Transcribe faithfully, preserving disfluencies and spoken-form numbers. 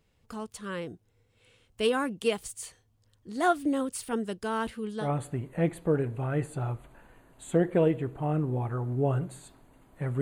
called time. They are gifts, love notes from the God who loves. The expert advice of circulate your pond water once